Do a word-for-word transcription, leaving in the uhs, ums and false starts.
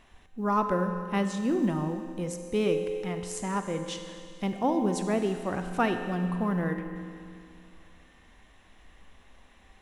Robber, as you know, is big and savage, and always ready for a fight when cornered.